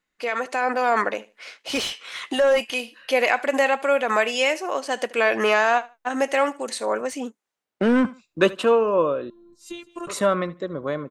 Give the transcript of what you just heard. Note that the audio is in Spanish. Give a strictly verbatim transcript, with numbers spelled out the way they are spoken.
que ya me está dando hambre. Lo de que quieres aprender a programar y eso, o sea, ¿te planeas meter a un curso o algo así? Mm, de hecho, próximamente me voy a meter